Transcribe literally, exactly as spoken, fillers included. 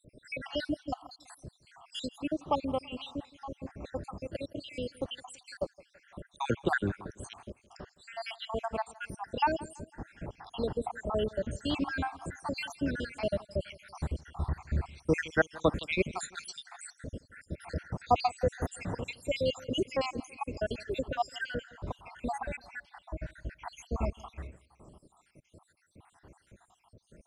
Cuando